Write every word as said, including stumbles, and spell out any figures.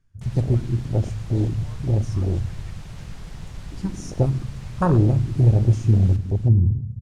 Kapitel tretton, läs nu. Kasta alla era bekymmer på honom.